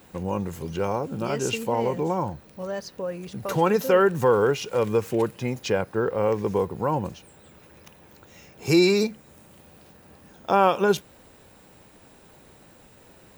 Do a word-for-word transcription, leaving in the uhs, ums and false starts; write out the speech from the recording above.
a wonderful job, and yes, I just followed has. along. Well, that's what you're supposed twenty-third to do. verse of the fourteenth chapter of the book of Romans. He, uh, let's